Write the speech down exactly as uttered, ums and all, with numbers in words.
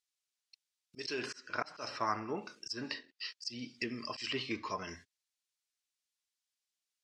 Mittels Rasterfahndung sind sie ihm auf die Schliche gekommen.